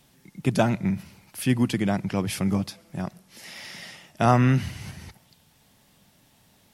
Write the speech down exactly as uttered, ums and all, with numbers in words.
Gedanken, vier gute Gedanken, glaube ich, von Gott. Ja. Ähm,